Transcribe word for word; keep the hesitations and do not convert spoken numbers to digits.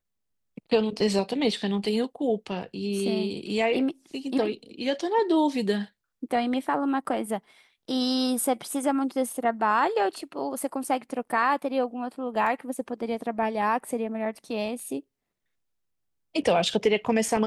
Porque eu não exatamente, porque eu não tenho culpa. Sim. E e E aí me, e então, me, e eu tô na dúvida. então, e me fala uma coisa. E você precisa muito desse trabalho? Ou, tipo, você consegue trocar? Teria algum outro lugar que você poderia trabalhar que seria melhor do que esse? Então, acho que eu teria que começar